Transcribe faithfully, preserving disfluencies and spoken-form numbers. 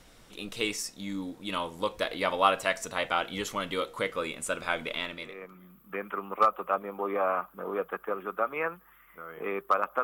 in case you, you know, looked at, you have a lot of text to type out, you just want to do it quickly instead of having to animate it. Dentro de un rato también voy a, me voy a testear yo también, eh, para estar